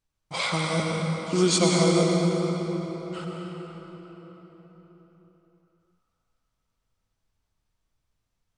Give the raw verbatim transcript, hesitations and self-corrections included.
孩就是小孩的，